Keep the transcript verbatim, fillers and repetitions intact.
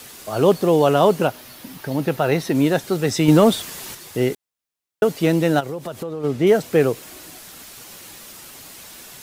al otro o a la otra. ¿Cómo te parece? Mira, estos vecinos eh, tienden la ropa todos los días, pero